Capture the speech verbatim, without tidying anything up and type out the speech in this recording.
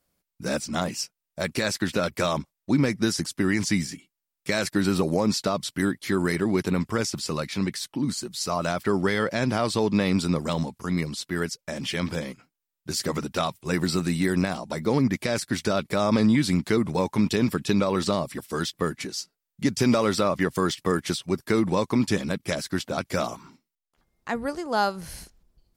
That's nice. At Caskers dot com, we make this experience easy. Caskers is a one-stop spirit curator with an impressive selection of exclusive, sought-after, rare, and household names in the realm of premium spirits and champagne. Discover the top flavors of the year now by going to Caskers dot com and using code welcome ten for ten dollars off your first purchase. Get ten dollars off your first purchase with code welcome ten at Caskers dot com. I really love